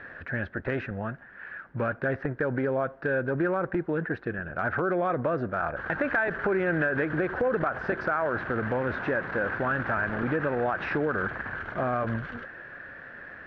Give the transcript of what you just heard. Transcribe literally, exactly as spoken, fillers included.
transportation one. But I think there'll be a lot. Uh, there'll be a lot of people interested in it. I've heard a lot of buzz about it. I think I put in. Uh, they they quote about six hours for the bonus jet uh, flying time, and we did it a lot shorter. Um,